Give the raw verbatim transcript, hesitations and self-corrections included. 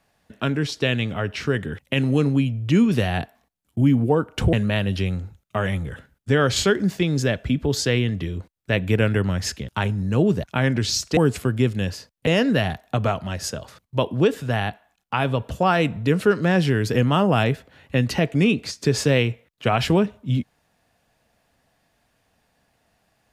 understanding our trigger. And when we do that, we work toward managing our anger. There are certain things that people say and do that get under my skin. I know that. I understand forgiveness and that about myself. But with that, I've applied different measures in my life and techniques to say, Joshua, you,